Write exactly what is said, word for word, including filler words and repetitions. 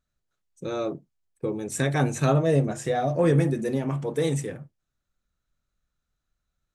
O sea, comencé a cansarme demasiado. Obviamente tenía más potencia.